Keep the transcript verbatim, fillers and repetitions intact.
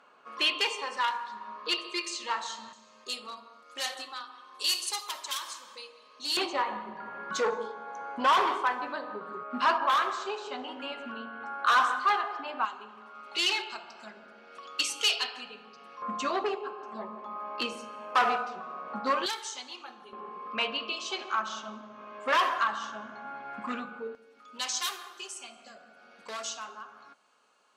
तैतीस हजार की एक फिक्स राशि एवं प्रतिमाह एक सौ पचास रुपए लिए जाएंगे जो कि नॉन रिफंडेबल होगी। भगवान श्री शनिदेव में आस्था रखने वाले प्रिय भक्तगण, इसके अतिरिक्त जो भी भक्तगण इस पवित्र दुर्लभ शनि मंदिर, मेडिटेशन आश्रम, व्रत आश्रम, गुरुकुल, नशा मुक्ति सेंटर, गौशाला